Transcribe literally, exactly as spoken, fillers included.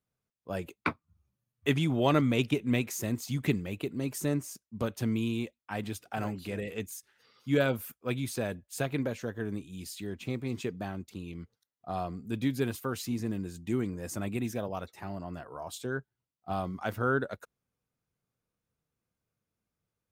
Like, if you want to make it make sense, you can make it make sense. But to me, I just I don't get it. It's you have, like you said, second best record in the East. You're a championship bound team. Um, the dude's in his first season and is doing this, and I get he's got a lot of talent on that roster. Um, I've heard a